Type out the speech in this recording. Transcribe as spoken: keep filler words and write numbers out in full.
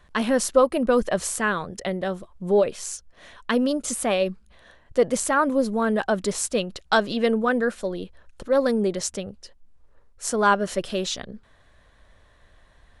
I have spoken both of sound and of voice. I mean to say that the sound was one of distinct, of even wonderfully, thrillingly distinct syllabification.